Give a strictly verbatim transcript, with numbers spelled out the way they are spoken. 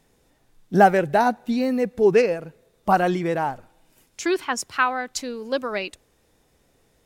La verdad tiene poder para liberar. Truth has power to liberate.